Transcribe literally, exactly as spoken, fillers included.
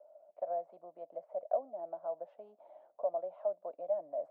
کە ڕازی بوو بێت لەسەر ئەو نامە هاوبەشەی کۆمەڵی حەوت بۆ ئێران